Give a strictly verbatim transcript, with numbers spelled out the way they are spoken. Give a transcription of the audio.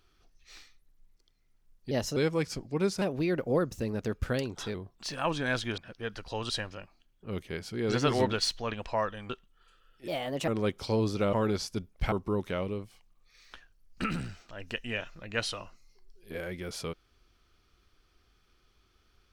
Yeah, so they have like some, what is that? that weird orb thing that they're praying to? See, I was going to ask you to close the same thing. Okay, so yeah. There's that orb that's splitting apart. And yeah, and they're trying to like close it out, harness the power broke out of. I get, yeah, I guess so. Yeah, I guess so.